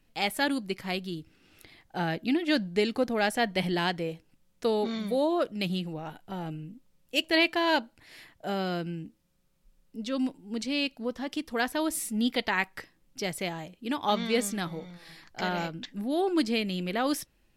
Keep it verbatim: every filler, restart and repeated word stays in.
ऐसा रूप दिखाएगी यू नो जो दिल को थोड़ा सा दहला दे, तो hmm. वो नहीं हुआ. um, एक तरह का um, जो मुझे एक वो था कि थोड़ा सा वो स्नीक अटैक जैसे आए, यू नो ऑब्वियस ना हो, uh, वो मुझे नहीं मिला. उस